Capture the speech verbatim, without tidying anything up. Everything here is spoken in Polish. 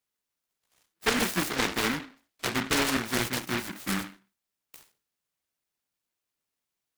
Co myślisz o tym, aby teorię wziąć na pozycji?